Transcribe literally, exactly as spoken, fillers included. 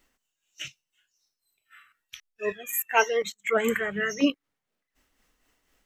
तो बस काव्यांश ड्राइंग कर रहा है अभी।